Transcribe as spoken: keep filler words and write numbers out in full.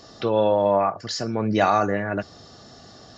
forse al mondiale, alla